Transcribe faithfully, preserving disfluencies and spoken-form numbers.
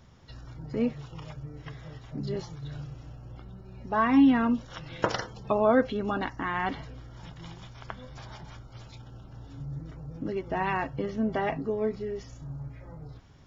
See? Just by hand. Or if you want to add, look at that. Isn't that gorgeous?